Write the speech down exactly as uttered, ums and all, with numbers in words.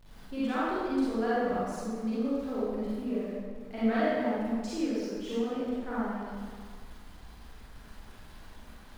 He dropped it into a letterbox with mingled hope and fear, and read it then through tears of joy and pride.